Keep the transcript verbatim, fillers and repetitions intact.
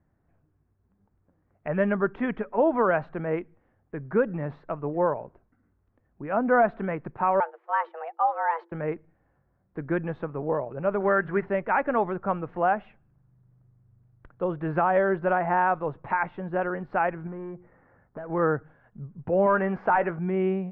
And then number two, to overestimate the goodness of the world. We underestimate the power of the flesh, and we overestimate the goodness of the world. In other words, we think, I can overcome the flesh. Those desires that I have, those passions that are inside of me, that were born inside of me,